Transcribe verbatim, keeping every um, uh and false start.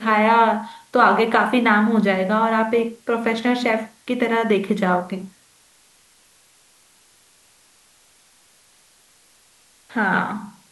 खाया तो आगे काफी नाम हो जाएगा और आप एक प्रोफेशनल शेफ की तरह देखे जाओगे। हाँ।